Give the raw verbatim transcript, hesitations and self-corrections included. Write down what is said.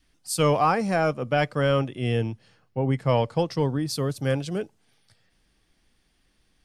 So I have a background in what we call cultural resource management.